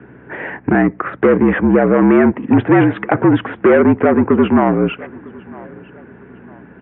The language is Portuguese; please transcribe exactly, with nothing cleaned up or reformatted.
não é? Que se perdem irremediavelmente, mas também às vezes há coisas que se perdem e trazem coisas novas.